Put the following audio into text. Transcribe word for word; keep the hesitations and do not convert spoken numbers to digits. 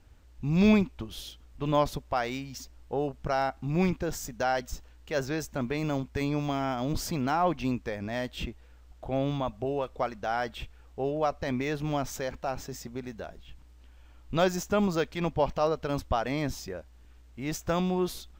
muitos do nosso país ou para muitas cidades que às vezes também não tem uma, um sinal de internet com uma boa qualidade ou até mesmo uma certa acessibilidade. Nós estamos aqui no Portal da Transparência e estamos